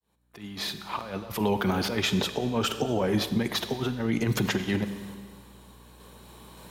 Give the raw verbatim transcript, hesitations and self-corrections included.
These higher-level organizations almost always mixed ordinary infantry units